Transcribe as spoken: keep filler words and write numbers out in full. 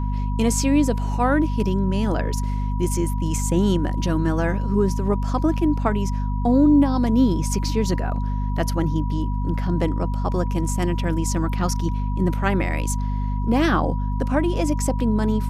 in a series of hard-hitting mailers. This is the same Joe Miller who was the Republican Party's own nominee six years ago. That's when he beat incumbent Republican Senator Lisa Murkowski in the primaries. Now, the party is accepting money